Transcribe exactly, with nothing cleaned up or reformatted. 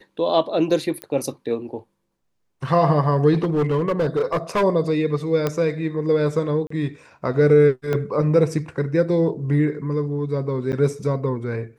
तो आप अंदर शिफ्ट कर सकते हो उनको। हाँ हाँ हाँ, वही तो बोल रहा हूँ ना मैं। अच्छा होना चाहिए बस, वो ऐसा है कि मतलब ऐसा ना हो कि अगर अंदर शिफ्ट कर दिया तो भीड़ मतलब वो ज्यादा हो जाए, रस ज्यादा हो जाए।